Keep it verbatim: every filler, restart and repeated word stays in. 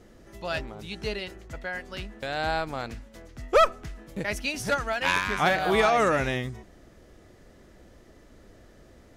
but on, you didn't, apparently. Come on. Guys, can you start running? I, uh, we are running.